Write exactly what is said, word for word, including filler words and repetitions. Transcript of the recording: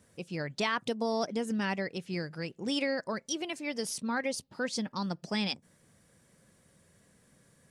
If you're adaptable, it doesn't matter if you're a great leader or even if you're the smartest person on the planet.